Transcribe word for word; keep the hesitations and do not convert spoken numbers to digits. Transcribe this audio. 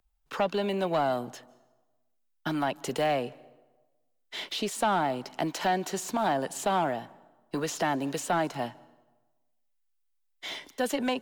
problem in the world, unlike today. She sighed and turned to smile at Sarah, who was standing beside her. Does it make